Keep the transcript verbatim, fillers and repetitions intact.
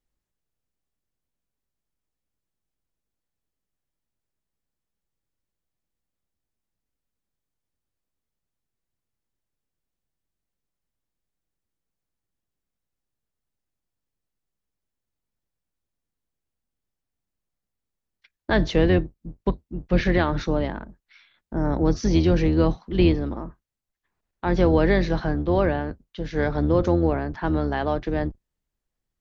那绝对不不是这样说的呀。嗯，我自己就是一个例子嘛。而且我认识很多人，就是很多中国人，他们来到这边